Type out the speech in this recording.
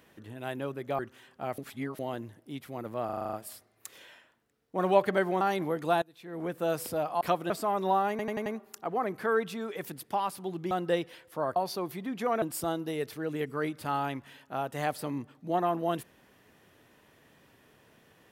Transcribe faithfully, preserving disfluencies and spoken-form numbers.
And I know that God, uh, for year one, each one of us. I want to welcome everyone. We're glad that you're with us, uh, Covenant us online. I want to encourage you, if it's possible, to be Sunday for our. Also, if you do join on Sunday, it's really a great time uh, to have some one-on-one.